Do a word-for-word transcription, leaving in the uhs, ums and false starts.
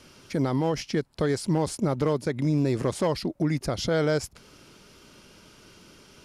Na moście to jest most na drodze gminnej w Rososzu, ulica Szelest.